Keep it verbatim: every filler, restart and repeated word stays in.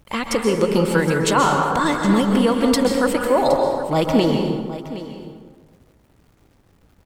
Actively looking for a new job, but might be open to the perfect role, like me.